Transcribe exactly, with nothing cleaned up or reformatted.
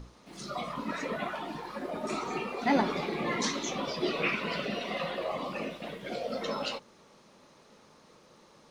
Vai lá.